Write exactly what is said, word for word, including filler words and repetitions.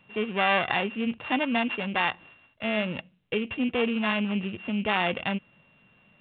as well, as you kind of mentioned that in eighteen thirty-nine when Jeeson died, and